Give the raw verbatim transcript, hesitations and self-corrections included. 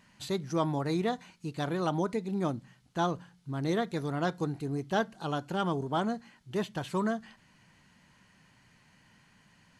set Joan Moreira i carrer La Motte Grinyón, tal manera que donarà continuïtat a la trama urbana d'esta zona